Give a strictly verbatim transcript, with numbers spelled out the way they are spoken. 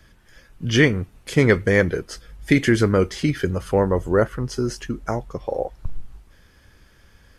Jing, King of Bandits, features a motif in the form of references to alcohol.